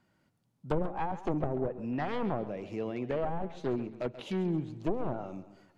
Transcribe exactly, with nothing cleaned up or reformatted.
They don't ask them about what name are they healing. They actually accuse them